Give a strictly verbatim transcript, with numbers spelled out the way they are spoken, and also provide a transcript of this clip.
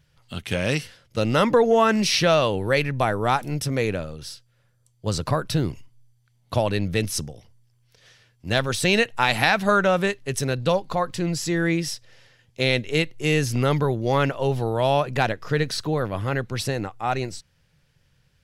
Okay. The number one show rated by Rotten Tomatoes was a cartoon called Invincible. Never seen it. I have heard of it. It's an adult cartoon series, and it is number one overall. It got a critic score of one hundred percent, and the audience